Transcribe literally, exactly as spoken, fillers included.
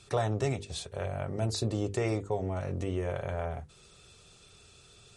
Kleine dingetjes. Uh, mensen die je tegenkomen die je... Uh,